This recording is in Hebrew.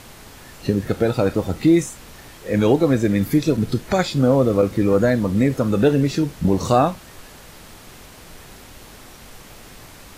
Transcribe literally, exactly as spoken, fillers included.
שמתקפל לך לתוך הכיס. הם הראו גם איזה מין פיצ'ר מטופש מאוד, אבל כאילו עדיין מגניב. אתה מדבר עם מישהו מולך,